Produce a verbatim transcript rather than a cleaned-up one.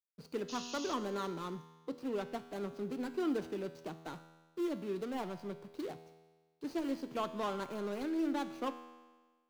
och skulle passa bra med en annan och tror att detta är något som dina kunder skulle uppskatta, erbjud dem även som ett paket. Du säljer såklart varorna en och en i en webbshop,